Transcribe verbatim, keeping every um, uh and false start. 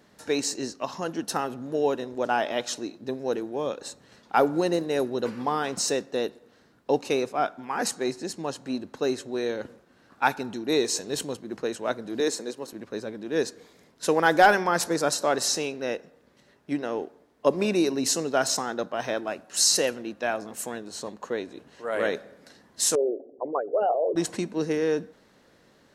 Space is a hundred times more than what I actually than what it was. I went in there with a mindset that, okay, if I MySpace, this must be the place where I can do this, and this must be the place where I can do this, and this must be the place I can do this. So when I got in MySpace, I started seeing that, you know, immediately, as soon as I signed up, I had like seventy thousand friends or something crazy. Right. Right. So I'm like, wow, all these people here